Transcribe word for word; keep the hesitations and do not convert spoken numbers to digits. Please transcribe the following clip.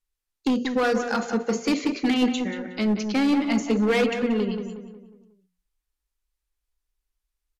It was of a pacific nature and came as a great relief.